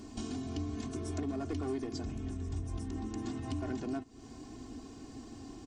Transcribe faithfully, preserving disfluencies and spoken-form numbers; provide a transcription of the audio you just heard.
आणि मला ते कळू द्यायचं नाही, कारण त्यांना